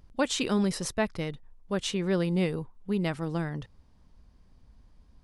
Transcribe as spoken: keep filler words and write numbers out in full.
What she only suspected, what she really knew, we never learned.